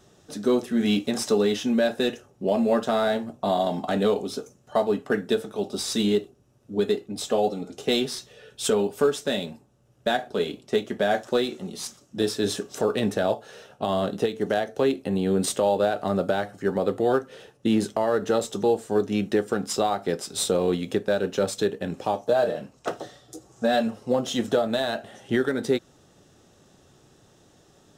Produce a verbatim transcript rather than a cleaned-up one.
To go through the installation method one more time. Um, I know it was probably pretty difficult to see it with it installed into the case. So first thing, backplate. Take your backplate, and you, this is for Intel. Uh, you take your backplate and you install that on the back of your motherboard. These are adjustable for the different sockets, so you get that adjusted and pop that in. Then once you've done that, you're going to take